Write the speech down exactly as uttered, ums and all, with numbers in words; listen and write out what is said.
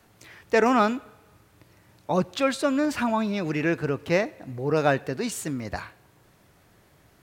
때로는 어쩔 수 없는 상황이 우리를 그렇게 몰아갈 때도 있습니다.